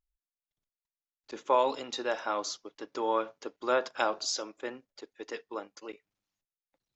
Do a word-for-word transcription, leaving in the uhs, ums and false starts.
To fall into the house with the door, to blurt out something, to put it bluntly.